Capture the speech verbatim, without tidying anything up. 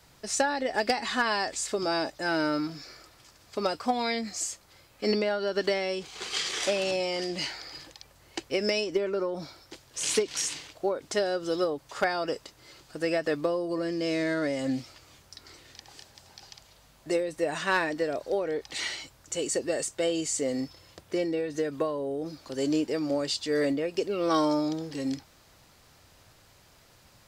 Decided I got hides for my um for my corns in the mail the other day, and it made their little six quart tubs a little crowded because they got their bowl in there, and there's their hide that I ordered. It takes up that space, and then there's their bowl because they need their moisture, and they're getting long, and